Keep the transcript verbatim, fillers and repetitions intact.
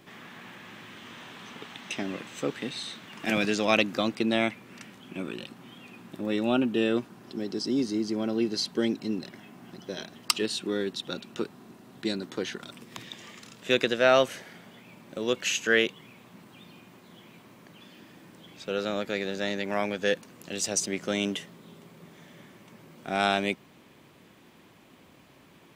Camera focus. Anyway, there's a lot of gunk in there and everything. And what you want to do to make this easy is you want to leave the spring in there, like that, just where it's about to put be on the push rod. If you look at the valve, it looks straight, so it doesn't look like there's anything wrong with it. It just has to be cleaned. Um, it